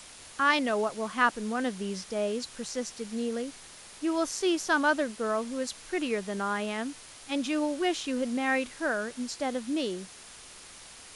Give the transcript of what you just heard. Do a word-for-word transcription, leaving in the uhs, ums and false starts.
I know what will happen one of these days, persisted Neely. You will see some other girl who is prettier than I am, and you will wish you had married her instead of me.